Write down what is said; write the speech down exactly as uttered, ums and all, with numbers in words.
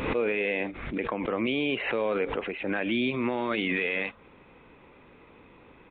de, de compromiso, de profesionalismo y de